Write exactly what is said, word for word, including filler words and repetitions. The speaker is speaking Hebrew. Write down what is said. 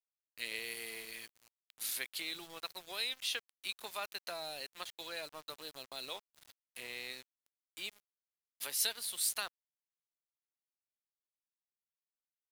וכאילו אנחנו רואים שהיא קובעת את, ה, את מה שקורה, על מה מדברים, על מה לא. אם וייסרס הוא סתם